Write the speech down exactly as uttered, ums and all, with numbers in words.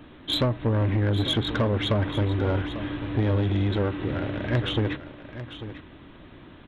software on here that's just color cycling the, the L E Ds, or uh, actually, actually.